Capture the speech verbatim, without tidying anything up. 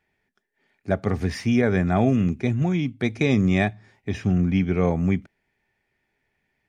La profecía de Nahum, que es muy pequeña, es un libro muy